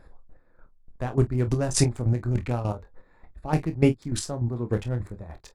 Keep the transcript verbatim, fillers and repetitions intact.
That would be a blessing from the good God. If I could make you some little return for that.